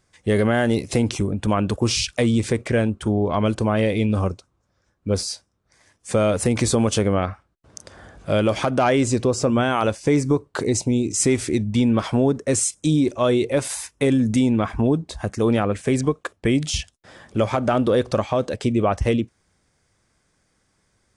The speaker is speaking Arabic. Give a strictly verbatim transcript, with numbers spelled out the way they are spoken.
يا جماعه يعني ثانك يو، انتوا ما عندكوش اي فكره انتوا عملتوا معايا ايه النهارده. بس ف ثانك يو سو ماتش يا جماعه. أه لو حد عايز يتواصل معايا على فيسبوك اسمي سيف الدين محمود، اس اي اي اف ال دين محمود، هتلاقوني على الفيسبوك بيج. لو حد عنده اي اقتراحات اكيد يبعتها لي